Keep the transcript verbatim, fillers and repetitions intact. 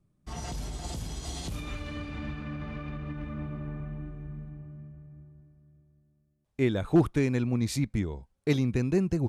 El ajuste en el municipio. El intendente